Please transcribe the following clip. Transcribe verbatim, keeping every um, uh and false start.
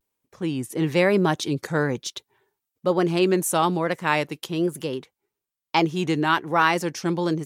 pleased and very much encouraged. But when Haman saw Mordecai at the king's gate, and he did not rise or tremble in his